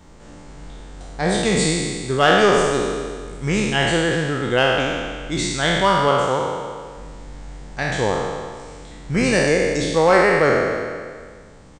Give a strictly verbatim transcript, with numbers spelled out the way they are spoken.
As you can see, the value of the mean acceleration due to gravity is nine point one four and so on. Mean again is provided by